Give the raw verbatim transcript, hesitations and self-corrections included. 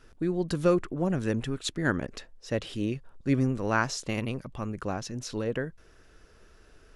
"We will devote one of them to experiment," said he, leaving the last standing upon the glass insulator.